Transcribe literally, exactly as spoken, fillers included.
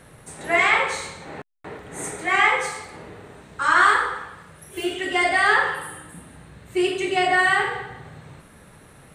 Stretch, stretch, up, feet together, feet together.